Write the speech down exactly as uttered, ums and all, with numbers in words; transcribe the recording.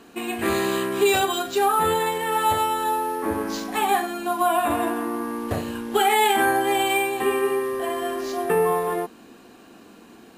You will join us and the world will live as one.